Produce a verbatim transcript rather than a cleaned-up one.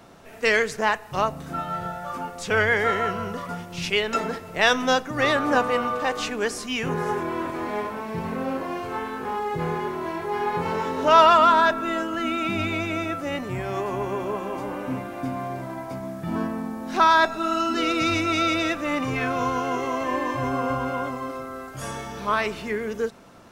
There's that upturned chin and the grin of impetuous youth. Oh, I believe in you. I believe in you. I hear the